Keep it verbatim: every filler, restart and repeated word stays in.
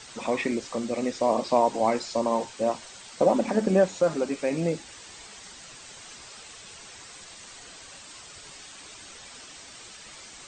الحواوشي الاسكندراني صع- صعب وعايز صنعة وبتاع. فبعمل الحاجات اللي هي السهلة دي، فاهمني؟